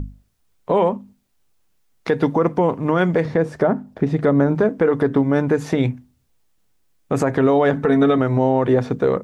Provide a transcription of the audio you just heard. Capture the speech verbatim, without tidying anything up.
O que tu cuerpo no envejezca físicamente, pero que tu mente sí. O sea, que luego vayas perdiendo la memoria, se te va.